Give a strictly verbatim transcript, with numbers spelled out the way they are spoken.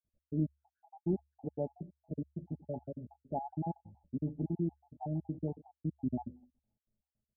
l'infanzia della vita politica palermitana nei primi anni del ventennio.